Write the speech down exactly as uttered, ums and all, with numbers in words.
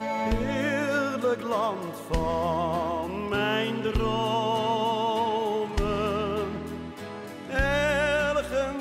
Heerlijk land van mijn droom.